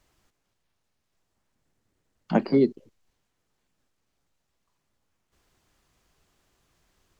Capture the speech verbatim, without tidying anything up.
اكيد.